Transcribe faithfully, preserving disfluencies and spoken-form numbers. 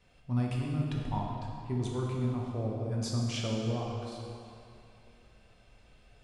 When I came up to Pont, he was working in a hole in some shell rocks.